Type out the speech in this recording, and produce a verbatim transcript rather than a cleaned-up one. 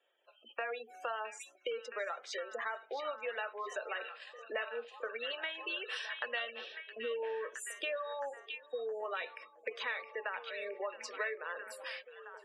very first theatre production to have all of your levels at like level three maybe, and then your skill for like the character that you want to romance